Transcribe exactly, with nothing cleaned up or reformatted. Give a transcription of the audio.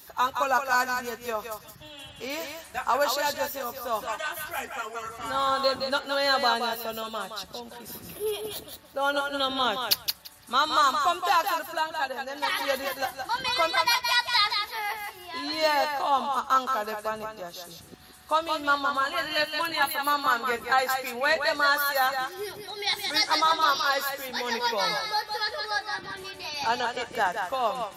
Uncle a candidate you. Eh? I wish I just say up so. No, they not no about so no match. Come kiss me. No, no, no match. My mom, come talk to the flanker then. Then let's hear this. Come. Yeah, come anchor the panic there. Come in, mama, man. Let's let money after my mom get ice cream. Wait the Marcia. Bring my mom ice cream money come. I don't eat that. Come.